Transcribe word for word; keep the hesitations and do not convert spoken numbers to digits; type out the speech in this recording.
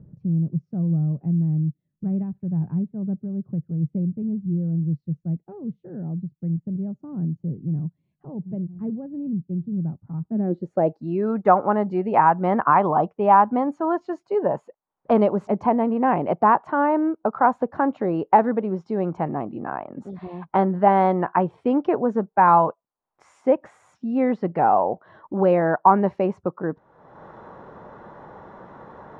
fifteen. It was solo. And then right after that, I filled up really quickly. Same thing as you, and was just like, oh, sure, I'll just bring somebody else on to, you know, help. And I wasn't even thinking about profit. I was just like, you don't want to do the admin. I like the admin, so let's just do this. And it was a ten ninety-nine. At that time, across the country, everybody was doing ten ninety-nines. Mm-hmm. And then I think it was about six years ago where on the Facebook group,